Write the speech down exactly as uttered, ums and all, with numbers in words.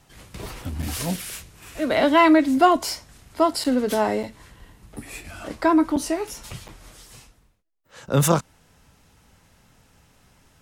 Dat ben ik wel. Reimert, wat? Wat zullen we draaien? Ja. Kamerconcert? Een vraag.